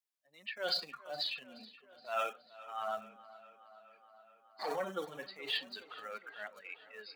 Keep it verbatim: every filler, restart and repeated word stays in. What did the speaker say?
an interesting question about um, so one of the limitations of Corrode currently is